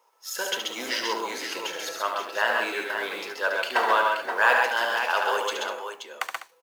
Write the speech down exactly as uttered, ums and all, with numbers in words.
Such unusual music interest prompted band leader Green to dub Kieran Ragtime Cowboy Joe.